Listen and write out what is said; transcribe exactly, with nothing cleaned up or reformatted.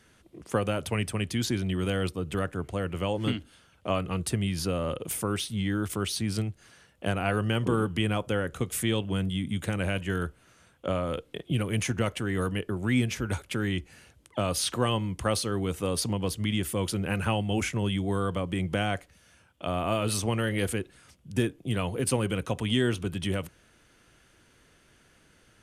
for that twenty twenty-two season, you were there as the director of player development hmm. on, on Timmy's uh, first year, first season. And I remember being out there at Cook Field when you, you kind of had your, uh, you know, introductory or reintroductory uh, scrum presser with uh, some of us media folks, and, and how emotional you were about being back. Uh, I was just wondering if it did, you know, it's only been a couple years, but did you have